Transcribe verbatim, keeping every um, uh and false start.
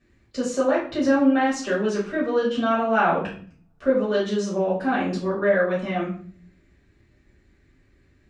To select his own master was a privilege not allowed. Privileges of all kinds were rare with him.